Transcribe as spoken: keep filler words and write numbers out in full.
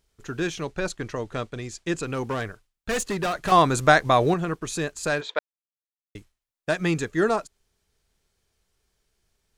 traditional pest control companies, it's a no-brainer. Pesty dot com is backed by one hundred percent satisfaction. That means if you're not